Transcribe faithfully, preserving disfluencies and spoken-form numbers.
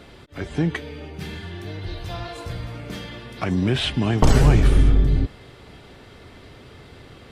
I think I miss my wife.